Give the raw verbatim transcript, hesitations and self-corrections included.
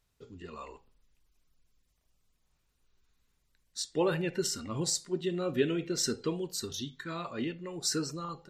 udělal. Spolehněte se na Hospodina, věnujte se tomu, co říká, a jednou seznáte,